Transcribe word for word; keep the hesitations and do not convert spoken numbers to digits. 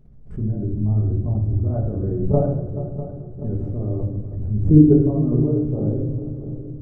tremendous amount of response to that already. But if uh, you see this on our website,